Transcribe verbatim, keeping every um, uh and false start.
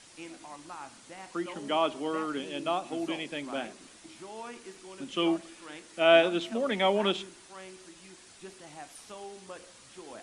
in our lives. That preach from God's word and, and not hold anything right? back. Joy is going to and be so, our strength. Uh, this morning I want us just to have so much joy.